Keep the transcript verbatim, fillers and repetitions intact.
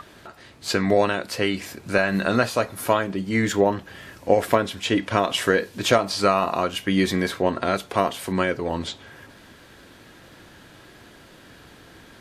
some worn out teeth, then unless I can find a used one or find some cheap parts for it, the chances are I'll just be using this one as parts for my other ones.